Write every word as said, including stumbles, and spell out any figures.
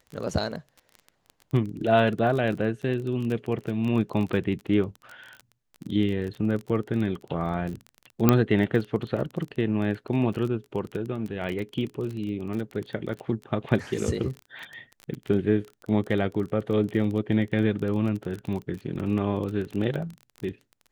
no pasaba nada. La verdad, la verdad, ese es un deporte muy competitivo y es un deporte en el cual uno se tiene que esforzar porque no es como otros deportes donde hay equipos y uno le puede echar la culpa a cualquier otro. Sí, Entonces, como que la culpa todo el tiempo tiene que ser de uno, entonces como que si uno no se esmera, pues